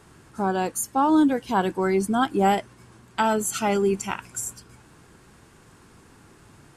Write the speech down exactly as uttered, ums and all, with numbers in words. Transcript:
products fall under categories not yet as highly taxed.